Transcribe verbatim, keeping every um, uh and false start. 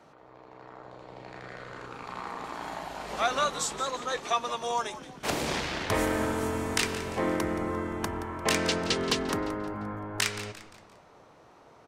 I love the smell of napalm in the morning.